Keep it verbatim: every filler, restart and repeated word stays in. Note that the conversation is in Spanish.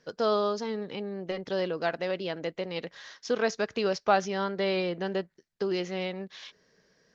todos en, en- dentro del hogar deberían de tener su respectivo espacio donde, donde tuviesen